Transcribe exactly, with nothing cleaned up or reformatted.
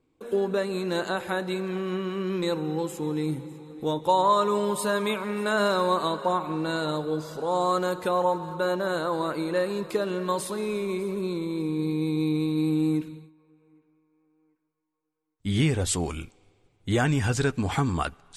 بين أحد من رسله وقالوا سمعنا وأطعنا غفرانك ربنا وإليك المصير. ये रसूल यानी हजरत मोहम्मद